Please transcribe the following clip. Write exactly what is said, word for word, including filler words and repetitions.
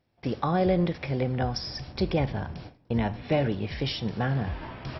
the island of Kalymnos together in a very efficient manner.